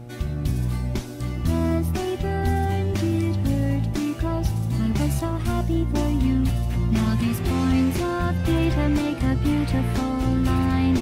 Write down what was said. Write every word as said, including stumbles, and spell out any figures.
As they burned, it hurt because I was so happy for you. Now these points of data make a beautiful line.